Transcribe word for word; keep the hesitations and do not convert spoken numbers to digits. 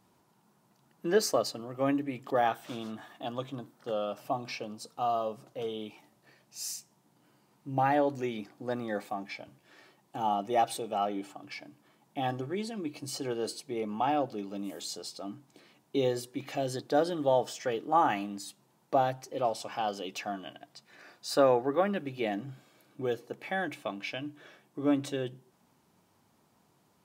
In this lesson, we're going to be graphing and looking at the functions of a mildly linear function, uh, the absolute value function. And the reason we consider this to be a mildly linear system is because it does involve straight lines, but it also has a turn in it. So we're going to begin with the parent function. We're going to